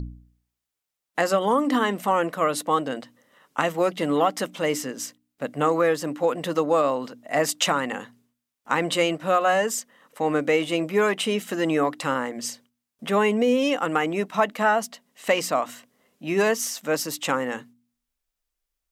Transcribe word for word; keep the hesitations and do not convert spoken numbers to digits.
As a long-time foreign correspondent, I've worked in lots of places, but nowhere as important to the world as China. I'm Jane Perlez, former Beijing bureau chief for the New York Times. Join me on my new podcast, Face Off, U S versus China.